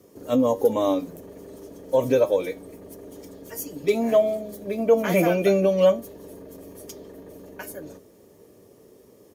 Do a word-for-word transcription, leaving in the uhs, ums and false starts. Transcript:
Ano ako mag-order ako ulit. Ah, sige. Ding dong, ding dong, ding dong, ding dong lang. Asan ba?